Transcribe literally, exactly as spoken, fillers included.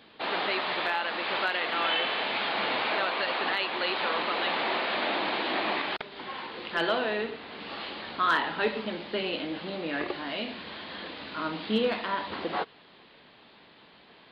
some pieces about it because I don't know. I know it's, it's an eight litre or something. Hello. Hi, I hope you can see and hear me okay. I'm here at the